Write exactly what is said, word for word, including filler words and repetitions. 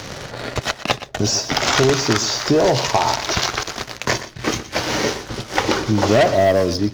This horse is still hot. That auto is